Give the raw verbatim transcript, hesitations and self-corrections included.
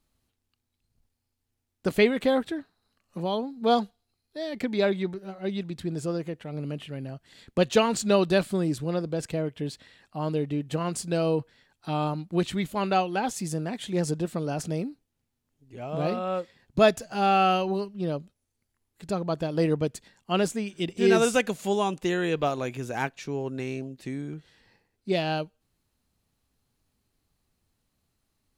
The favorite character of all of them? Well, yeah, it could be argued, argued between this other character I'm going to mention right now. But Jon Snow definitely is one of the best characters on there, dude. Jon Snow, um, which we found out last season, actually has a different last name. Yeah. Right? But, uh, well, you know, we could talk about that later. But honestly, it dude, is... Now, there's like a full-on theory about like his actual name, too. Yeah.